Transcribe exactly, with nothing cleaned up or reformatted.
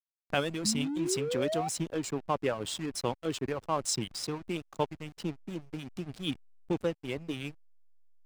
台湾流行疫情指挥中心二十五号表示，从二十六号起修订 COVID 十九 病例定义，不分年龄、